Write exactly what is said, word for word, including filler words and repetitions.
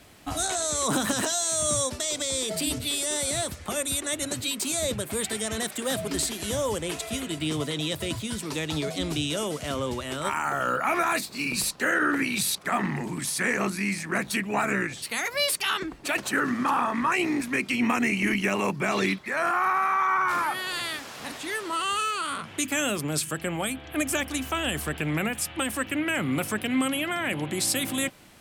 Whoa, ho, ho, baby, T G I F, party at night in the G T A. But first I got an F two F with the C E O and H Q to deal with any F A Qs regarding your M B O, LOL. Arr, avast ye scurvy scum who sails these wretched waters. Scurvy scum? Shut your maw, mine's making money, you yellow-bellied. Ah! That's your maw. Because, Miss Frickin' White, in exactly five frickin' minutes, my frickin' men, the frickin' money, and I will be safely...